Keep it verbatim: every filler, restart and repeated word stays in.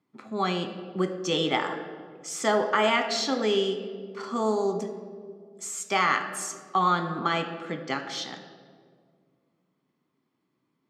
point with data. So I actually pulled stats on my production.